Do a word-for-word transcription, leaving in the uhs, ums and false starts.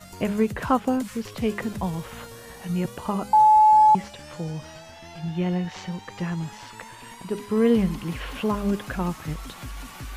Every cover was taken off, and the apartment blazed forth in yellow silk damask and a brilliantly flowered carpet.